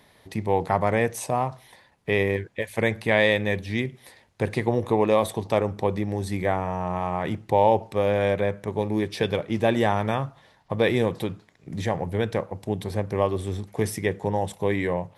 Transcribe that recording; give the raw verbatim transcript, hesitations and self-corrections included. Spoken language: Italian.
tipo Caparezza e, e Frankie Energy, perché comunque volevo ascoltare un po' di musica hip hop, eh, rap con lui, eccetera, italiana. Vabbè, io to- diciamo, ovviamente appunto sempre vado su su questi che conosco io